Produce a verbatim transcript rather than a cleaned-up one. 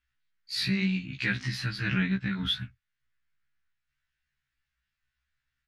Sí, ¿y qué artistas de reggae te gustan?